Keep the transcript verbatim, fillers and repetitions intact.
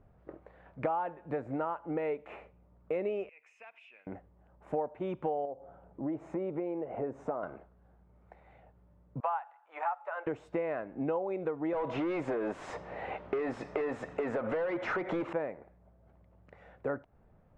God does not make any exception for people receiving His Son. But you have to understand, knowing the real Jesus is, is, is a very tricky thing. There are